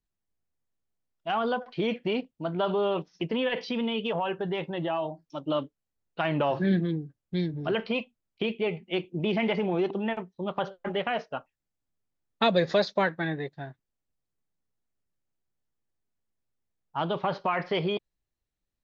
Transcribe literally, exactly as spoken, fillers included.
यार मतलब ठीक थी। मतलब इतनी अच्छी भी नहीं कि हॉल पे देखने जाओ, मतलब काइंड ऑफ। हम्म हम्म हम्म हम्म। मतलब ठीक ठीक, एक, एक डिसेंट जैसी मूवी है। तुमने तुमने फर्स्ट पार्ट देखा है इसका? हाँ भाई, फर्स्ट पार्ट मैंने देखा है। हाँ तो फर्स्ट पार्ट से ही